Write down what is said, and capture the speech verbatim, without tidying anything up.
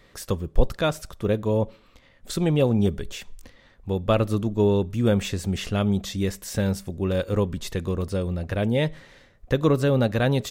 tekstowy podcast, którego w sumie miał nie być, bo bardzo długo biłem się z myślami, czy jest sens w ogóle robić tego rodzaju nagranie. Tego rodzaju nagranie,